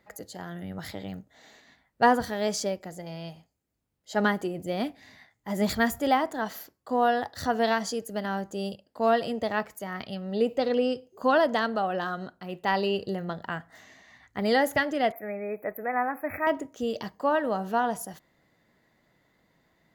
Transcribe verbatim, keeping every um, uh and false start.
האינטראקציות שלנו עם אחרים. ואז אחרי שכזה שמעתי את זה, אז נכנסתי לאטרף. כל חברה שהצבנה אותי, כל אינטראקציה עם ליטרלי כל אדם בעולם הייתה לי למראה. אני לא הסכמתי לעצמי להתעצבן על אף אחד, כי הכל הוא עבר לשפה.